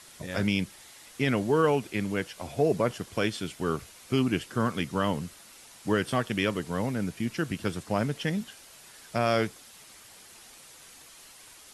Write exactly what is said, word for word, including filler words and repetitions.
Yeah. I mean, in a world in which a whole bunch of places where food is currently grown, where it's not going to be able to grow in the future because of climate change, uh,